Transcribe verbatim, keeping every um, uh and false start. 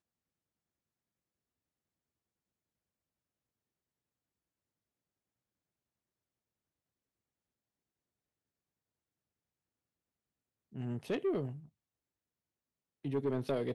¿En serio? Y yo que pensaba que